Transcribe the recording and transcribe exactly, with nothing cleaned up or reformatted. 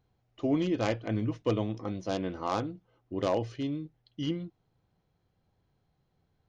Toni reibt einen Luftballon an seinen Haaren, woraufhin ihm